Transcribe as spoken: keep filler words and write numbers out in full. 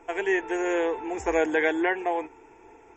اغلي د موږ سره لګلند